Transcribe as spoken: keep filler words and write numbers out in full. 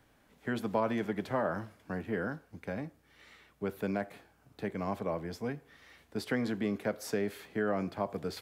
Here's the body of the guitar right here, okay, with the neck taken off it, obviously. The strings are being kept safe here on top of this